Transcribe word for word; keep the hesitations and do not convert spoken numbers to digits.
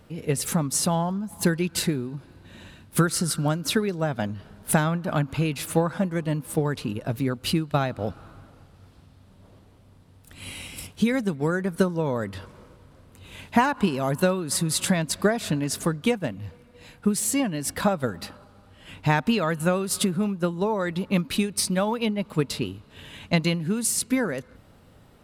is from Psalm thirty-two, verses one through eleven, found on page four hundred forty of your Pew Bible. Hear the word of the Lord. Happy are those whose transgression is forgiven, whose sin is covered. Happy are those to whom the Lord imputes no iniquity, and in whose spirit